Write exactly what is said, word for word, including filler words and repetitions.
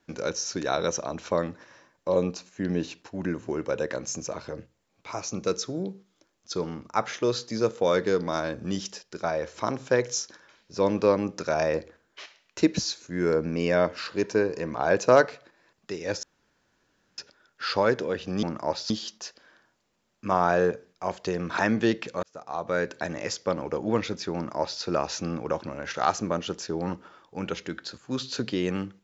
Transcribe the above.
als zu Jahresanfang und fühle mich pudelwohl bei der ganzen Sache. Passend dazu zum Abschluss dieser Folge mal nicht drei Fun Facts, sondern drei Tipps für mehr Schritte im Alltag. Der erste: Scheut euch nicht aus nicht mal auf dem Heimweg aus der Arbeit eine S-Bahn- oder U-Bahn-Station auszulassen oder auch nur eine Straßenbahnstation und ein Stück zu Fuß zu gehen.